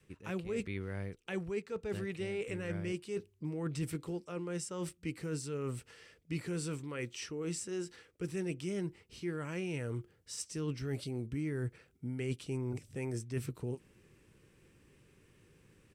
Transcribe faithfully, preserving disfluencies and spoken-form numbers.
That I can't wake, be right. I wake up every day and right. I make it more difficult on myself because of because of my choices. But then again, here I am still drinking beer, making things difficult